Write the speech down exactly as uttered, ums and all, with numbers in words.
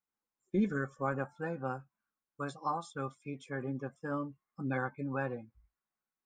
Fever for the Flava was also featured in the film "American Wedding".